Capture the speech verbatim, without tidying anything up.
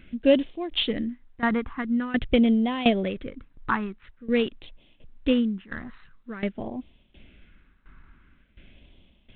Good fortune that it had not been annihilated by its great, dangerous rival.